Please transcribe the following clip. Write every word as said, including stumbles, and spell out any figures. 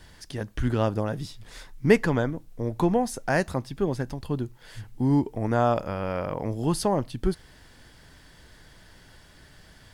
ce qu'il y a de plus grave dans la vie. Mais quand même, on commence à être un petit peu dans cet entre-deux, où on, a, euh, on ressent un petit peu...